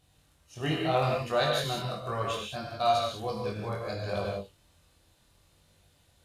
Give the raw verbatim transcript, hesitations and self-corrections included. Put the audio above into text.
Three armed tribesmen approached and asked what the boy had done.